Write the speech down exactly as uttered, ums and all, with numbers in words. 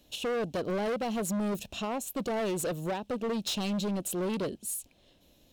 assured that Labor has moved past the days of rapidly changing its leaders.